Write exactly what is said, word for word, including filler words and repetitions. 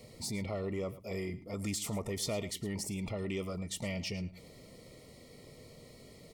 It's the entirety of a, at least from what they've said, experience the entirety of an expansion.